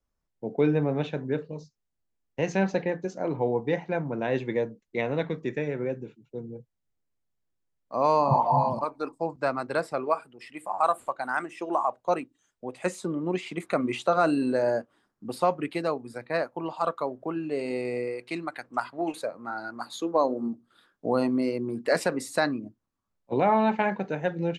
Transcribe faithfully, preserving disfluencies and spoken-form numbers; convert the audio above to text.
وكل ما المشهد بيخلص تحس نفسك كده بتسأل هو بيحلم ولا عايش بجد. يعني أنا كنت تايه بجد في الفيلم ده. اه اه، أرض الخوف ده مدرسة لوحده. شريف عرفة كان عامل شغل عبقري، وتحس إن نور الشريف كان بيشتغل آه، بصبر كده وبذكاء. كل حركة وكل آه، كلمة كانت محبوسة م- محسوبة ومتقاسة بالثانية. والله أنا فعلا كنت بحب نور